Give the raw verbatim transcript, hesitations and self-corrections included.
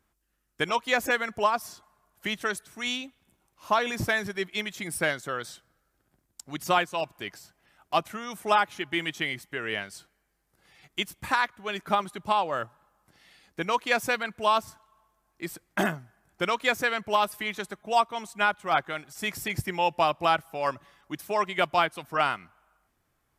The Nokia seven Plus features three highly sensitive imaging sensors with Zeiss optics, a true flagship imaging experience. It's packed when it comes to power. The Nokia seven Plus is the Nokia seven Plus features the Qualcomm Snapdragon six sixty mobile platform with four gigabytes of RAM.